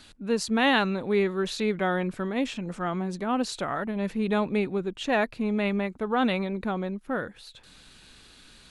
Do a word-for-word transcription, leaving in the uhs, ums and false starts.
This man that we have received our information from has got a start, and if he don't meet with a check, he may make the running and come in first.